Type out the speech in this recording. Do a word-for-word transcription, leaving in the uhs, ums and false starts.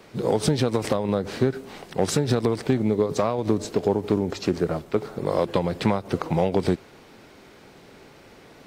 Улсын шалгалт авна гэхээр улсын шалгалтыг нөгөө заавал үздэг гурав дөрвөн хичээлээр авдаг. Одоо математик, монгол